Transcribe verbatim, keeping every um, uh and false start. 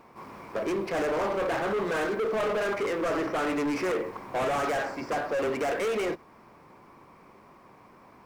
و این کلمات را به همون معنی به کار برم که امروز فهمیده میشه. حالا اگر سیصد سال دیگر عین